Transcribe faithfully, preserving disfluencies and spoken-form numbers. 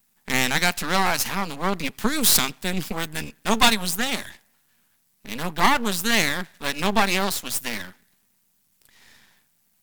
And I got to realize, how in the world do you prove something where the, nobody was there? You know, God was there, but nobody else was there.